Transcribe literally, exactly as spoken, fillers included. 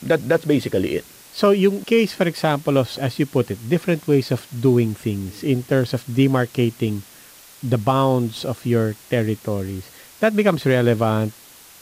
That that's basically it. So yung case, for example, of, as you put it, different ways of doing things in terms of demarcating the bounds of your territories, that becomes relevant